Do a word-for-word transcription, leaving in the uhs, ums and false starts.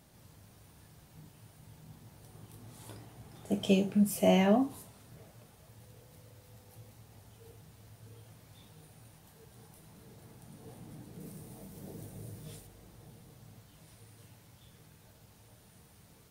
Sequei o pincel.